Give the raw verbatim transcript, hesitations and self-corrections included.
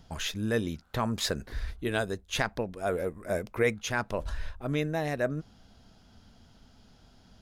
Gosh, Lily Thompson, you know, the Chappell, uh, uh, Greg Chappell. I mean, they had a